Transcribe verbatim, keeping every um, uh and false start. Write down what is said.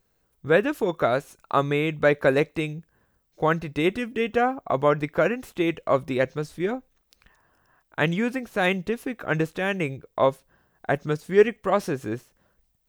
Weather forecasts are made by collecting quantitative data about the current state of the atmosphere and using scientific understanding of atmospheric processes